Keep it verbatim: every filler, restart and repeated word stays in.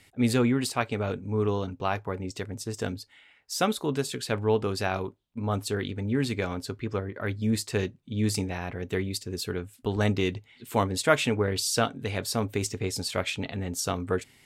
I mean, Zoe, you were just talking about Moodle and Blackboard and these different systems. Some school districts have rolled those out months or even years ago. And so people are, are used to using that, or they're used to this sort of blended form of instruction where some, they have some face-to-face instruction and then some virtual.